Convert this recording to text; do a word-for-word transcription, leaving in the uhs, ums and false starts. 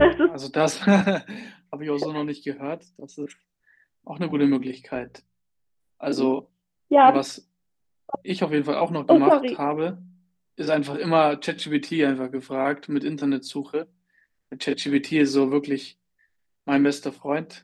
Also das habe ich auch so noch nicht gehört. Das ist auch eine gute Möglichkeit. Also Ja, was ich auf jeden Fall auch noch oh gemacht sorry. habe, ist einfach immer ChatGPT einfach gefragt mit Internetsuche. ChatGPT ist so wirklich mein bester Freund.